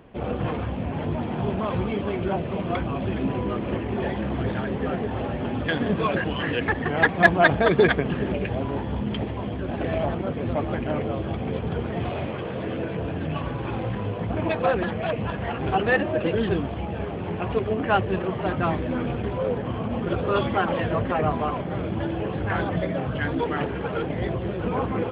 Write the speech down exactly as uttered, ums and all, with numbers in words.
And where is the picture? I took one card and upside down. For the first time in a caravan.